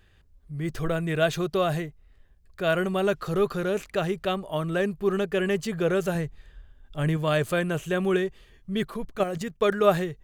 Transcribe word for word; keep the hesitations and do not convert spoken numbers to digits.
मी थोडा निराश होतो आहे, कारण मला खरोखरच काही काम ऑनलाइन पूर्ण करण्याची गरज आहे आणि वाय फाय नसल्यामुळे मी खूप काळजीत पडलो आहे.